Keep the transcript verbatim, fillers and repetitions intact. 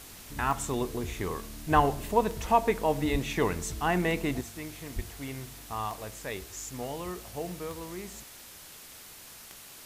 Absolutely sure. Now, for the topic of the insurance, I make a distinction between, uh, let's say, smaller home burglaries